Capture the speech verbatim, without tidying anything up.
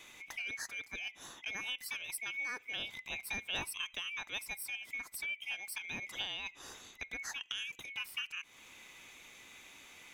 Een stukje. Een liefde is nog not negentien. Zo wees er klaar. Dat wist het zelf nog terug. En ze me draaien. Het moet zo aardig.